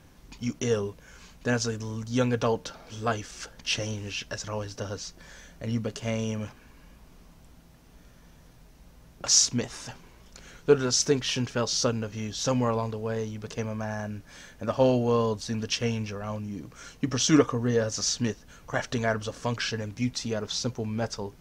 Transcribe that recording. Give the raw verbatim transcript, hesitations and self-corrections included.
you ill. Then as a young adult, life changed, as it always does, and you became a smith. Though the distinction fell sudden of you, somewhere along the way you became a man, and the whole world seemed to change around you. You pursued a career as a smith, crafting items of function and beauty out of simple metal.